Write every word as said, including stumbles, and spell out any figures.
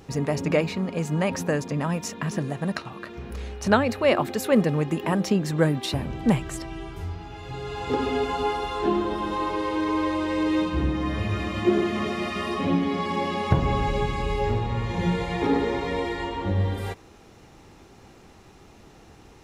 His investigation is next Thursday night at eleven o'clock. Tonight we're off to Swindon with the Antiques Roadshow. Next.